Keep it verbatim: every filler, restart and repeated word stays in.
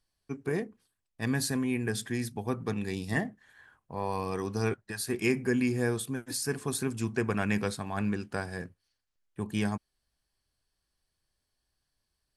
पे MSME industries बहुत बन गई हैं। और उधर जैसे एक गली है उसमें सिर्फ और सिर्फ जूते बनाने का सामान मिलता है, क्योंकि यहाँ